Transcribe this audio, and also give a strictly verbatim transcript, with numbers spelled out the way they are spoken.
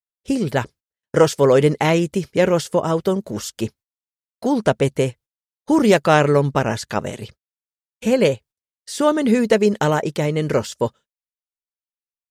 Hilda, rosvoloiden äiti ja rosvoauton kuski. Kultapete, Hurja Karlon paras kaveri. Hele, Suomen hyytävin alaikäinen rosvo.